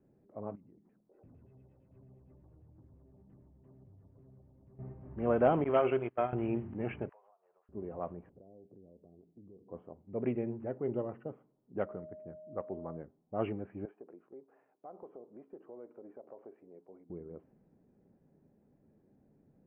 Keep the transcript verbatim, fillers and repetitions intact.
Ona vidieť. Milé dámy, vážení páni, dnešné pozvanie do štúdia hlavných správ prijal pán Igor Koso. Dobrý deň, ďakujem za váš čas. Ďakujem pekne za pozvanie. Vážime si, že ste prišli. Pán Koso, vy ste človek, ktorý sa profesíne pohybuje viac